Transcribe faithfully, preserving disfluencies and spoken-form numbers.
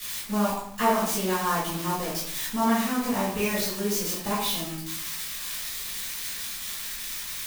Well, I don't see how I can help it. Mona, how could I bear to lose his affection?